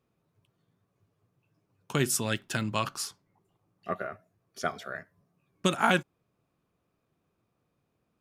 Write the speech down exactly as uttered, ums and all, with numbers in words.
Equates to like ten bucks. Okay. Sounds right. But I